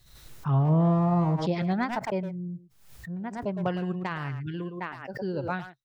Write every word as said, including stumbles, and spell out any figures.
อ๋อ โอเค อันนั้นน่าจะเป็น อันนั้นน่าจะเป็นบอลลูนด่าน บอลลูนด่าน ก็คือแบบว่า